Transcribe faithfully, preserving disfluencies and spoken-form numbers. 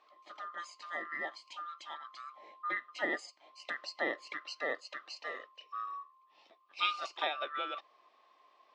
For this time, yes, Timmy Tot. Wait, test. Stop, start, stop, start, stop, start. Jesus, call it,